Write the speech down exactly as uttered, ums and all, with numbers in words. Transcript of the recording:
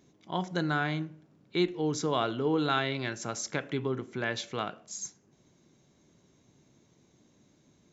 Of the nine, eight also are low-lying and susceptible to flash floods.